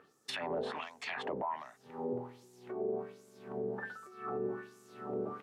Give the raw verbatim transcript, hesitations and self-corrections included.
famous Lancaster bomber.